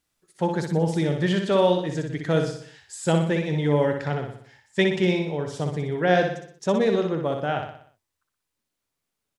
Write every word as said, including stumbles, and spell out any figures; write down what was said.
focused mostly on digital? Is it because something in your kind of thinking or something you read? Tell me a little bit about that.